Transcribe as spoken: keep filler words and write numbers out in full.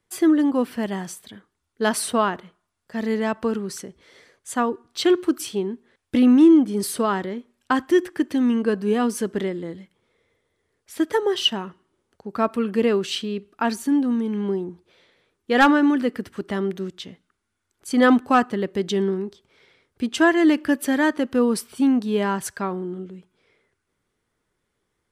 Sem lângă o fereastră, la soare, care reapăruse, sau, cel puțin, primind din soare atât cât îmi îngăduiau zăbrelele. Stăteam așa, cu capul greu și arzându-mi în mâini. Era mai mult decât puteam duce. Țineam coatele pe genunchi, picioarele cățărate pe o stinghie a scaunului.